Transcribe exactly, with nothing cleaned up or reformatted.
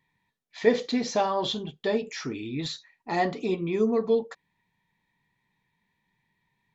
fifty thousand date trees, and innumerable